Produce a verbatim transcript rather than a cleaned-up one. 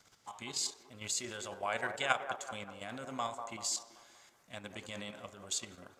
mouthpiece, and you see there's a wider gap between the end of the mouthpiece and the beginning of the receiver.